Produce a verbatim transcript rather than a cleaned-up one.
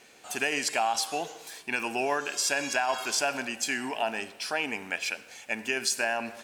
Today's gospel, you know, the Lord sends out the seventy-two on a training mission and gives them